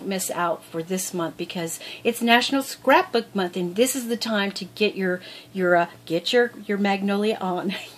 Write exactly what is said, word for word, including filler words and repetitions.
miss out for this month because it's National Scrapbook Month, and this is the time to get your your uh, get your your Magnolia on.